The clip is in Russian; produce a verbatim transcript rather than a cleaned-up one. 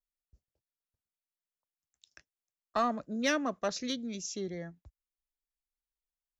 ам няма последняя серия